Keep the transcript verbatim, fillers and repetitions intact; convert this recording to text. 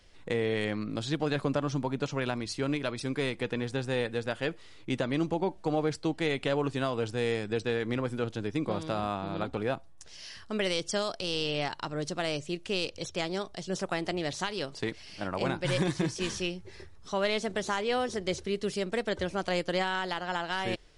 Eh, no sé si podrías contarnos un poquito sobre la misión y la visión que, que tenéis desde, desde A G E V y también un poco cómo ves tú que, que ha evolucionado desde, desde mil novecientos ochenta y cinco hasta mm, la actualidad. Hombre, de hecho, eh, aprovecho para decir que este año es nuestro cuarenta aniversario. Sí, enhorabuena. Empre- sí, sí, sí. Jóvenes empresarios de espíritu siempre, pero tenemos una trayectoria larga, larga. Sí.